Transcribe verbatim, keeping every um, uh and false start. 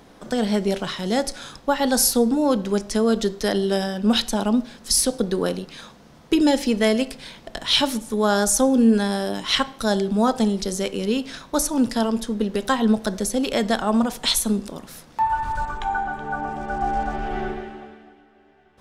تطير هذه الرحلات وعلى الصمود والتواجد المحترم في السوق الدولي، بما في ذلك حفظ وصون حق المواطن الجزائري وصون كرامته بالبقاع المقدسة لأداء عمره في أحسن الظروف.